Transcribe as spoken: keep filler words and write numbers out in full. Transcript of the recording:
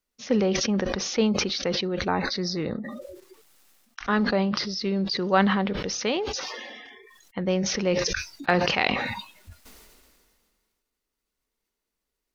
selecting the percentage that you would like to zoom. I'm going to zoom to one hundred percent and then select OK.